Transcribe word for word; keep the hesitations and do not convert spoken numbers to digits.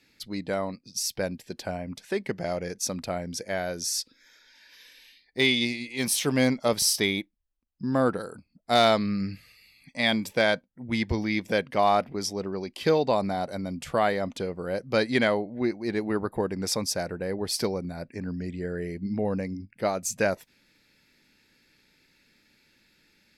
We don't spend the time to think about it sometimes as a instrument of state murder. Um, and that we believe that God was literally killed on that and then triumphed over it. But, you know, we, we, we're recording this on Saturday. We're still in that intermediary mourning God's death.